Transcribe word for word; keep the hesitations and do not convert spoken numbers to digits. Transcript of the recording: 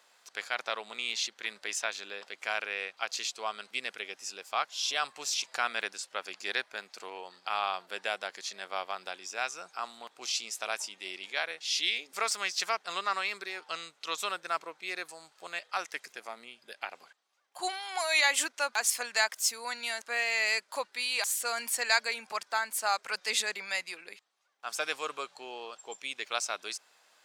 pe harta României și prin peisajele pe care acești oameni bine pregătiți le fac și am pus și camere de supraveghere pentru a vedea dacă cineva vandalizează. Am pus și instalații de irigare și vreau să mai zic ceva, în luna noiembrie, într-o zonă din apropiere vom pune alte câteva mii de arbori. Cum îi ajută astfel de acțiuni pe copii să înțeleagă importanța protejării mediului? Am stat de vorbă cu copiii de clasa a doua